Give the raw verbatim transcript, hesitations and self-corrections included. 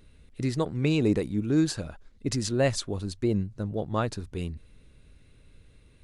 It is not merely that you lose her, it is less what has been than what might have been.